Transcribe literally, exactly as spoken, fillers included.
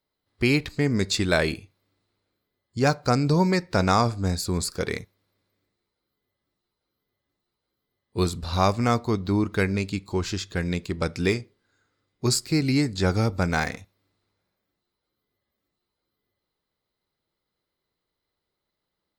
पेट में मिचिलाई या कंधों में तनाव महसूस करें। उस भावना को दूर करने की कोशिश करने के बदले उसके लिए जगह बनाएं।